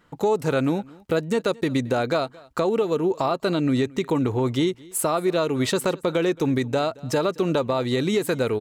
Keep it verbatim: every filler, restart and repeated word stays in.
ವೃಕೋದರನು ಪ್ರಜ್ಞೆ ತಪ್ಪಿ ಬಿದ್ದಾಗ ಕೌರವರು ಆತನನ್ನು ಎತ್ತಿಕೊಂಡು ಹೋಗಿ ಸಾವಿರಾರು ವಿಷಸರ್ಪಗಳೇ ತುಂಬಿದ್ದ ಜಲತುಂಡ ಬಾವಿಯಲ್ಲಿ ಎಸೆದರು.